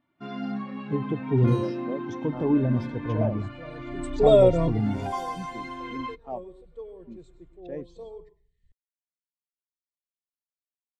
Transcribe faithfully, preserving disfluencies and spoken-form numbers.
Il tuo pure, ascolta qui la nostra preghiera. Salve questo